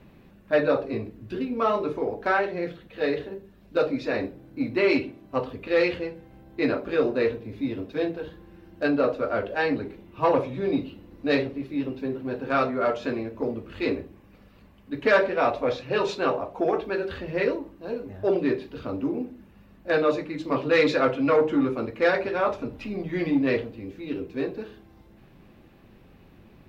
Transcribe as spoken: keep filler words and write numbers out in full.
hij dat in drie maanden voor elkaar heeft gekregen, dat hij zijn idee had gekregen in april negentien vierentwintig en dat we uiteindelijk half juni negentien vierentwintig met de radio-uitzendingen konden beginnen. De kerkenraad was heel snel akkoord met het geheel, hè, ja. om dit te gaan doen. En als ik iets mag lezen uit de notulen van de kerkenraad van tien juni negentien vierentwintig.